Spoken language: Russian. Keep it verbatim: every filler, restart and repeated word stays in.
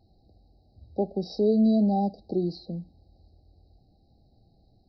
Покушение на актрису.